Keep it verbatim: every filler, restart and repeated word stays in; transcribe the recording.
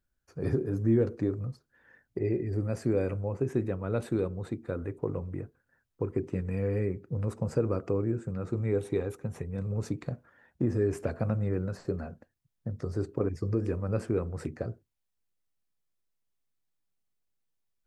es, es divertirnos. Eh, es una ciudad hermosa y se llama la ciudad musical de Colombia porque tiene unos conservatorios y unas universidades que enseñan música y se destacan a nivel nacional. Entonces, por eso nos llaman la ciudad musical.